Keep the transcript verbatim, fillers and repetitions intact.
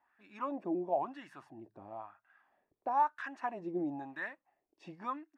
이런 경우가 언제 있었습니까? 딱 한 차례 지금 있는데 지금